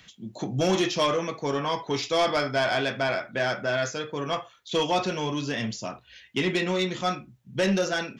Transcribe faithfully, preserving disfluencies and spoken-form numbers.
موج چهارم کرونا، کشتار و در در در اثر کرونا، سوغات نوروز امسال. یعنی به نوعی میخوان بندازن